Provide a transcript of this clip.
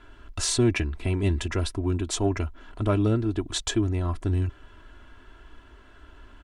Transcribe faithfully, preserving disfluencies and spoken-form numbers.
A surgeon came in to dress the wounded soldier, and I learned that it was two in the afternoon.